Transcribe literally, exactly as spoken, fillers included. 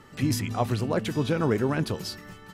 P C offers electrical generator rentals.